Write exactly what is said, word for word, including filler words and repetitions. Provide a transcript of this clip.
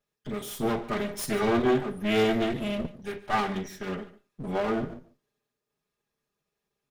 La sua apparizione avviene in "The Punisher: Vol.